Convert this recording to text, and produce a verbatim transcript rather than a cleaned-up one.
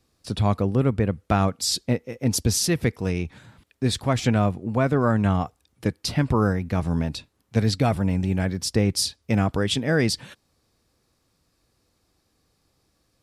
to talk a little bit about, and specifically, this question of whether or not the temporary government that is governing the United States in Operation Ares